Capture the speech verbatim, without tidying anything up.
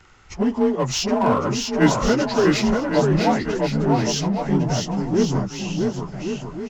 Twinkling of stars is penetration of light through sunlight rivers.